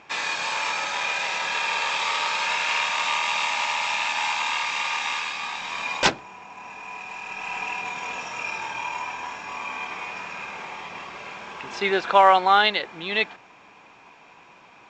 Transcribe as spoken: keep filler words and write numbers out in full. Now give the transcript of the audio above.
You can see this car online at Munich